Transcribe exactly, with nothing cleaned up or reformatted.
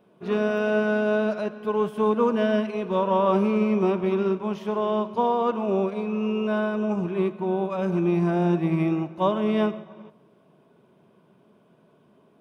جاءت رسلنا إبراهيم بالبشرى قالوا إنا مهلكو أهل هذه القرية